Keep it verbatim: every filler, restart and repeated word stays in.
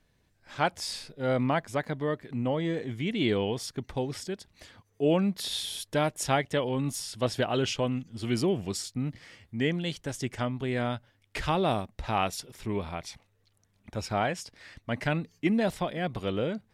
hat äh, Mark Zuckerberg neue Videos gepostet und da zeigt er uns, was wir alle schon sowieso wussten, nämlich, dass die Cambria Color Pass-Through hat. Das heißt, man kann in der V R-Brille